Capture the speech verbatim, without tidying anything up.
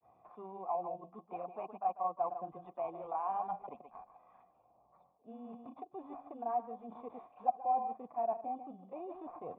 Isso, ao longo do tempo, é que vai causar o câncer de pele lá na frente. E que tipos de sinais a gente já pode ficar atento desde cedo?